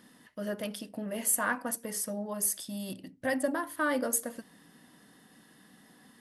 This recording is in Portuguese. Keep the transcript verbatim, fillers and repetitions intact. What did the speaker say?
Você tem que conversar com as pessoas que, para desabafar, igual você está